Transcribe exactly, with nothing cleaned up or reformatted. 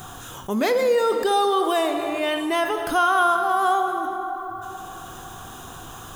Or maybe you'll go away and never call.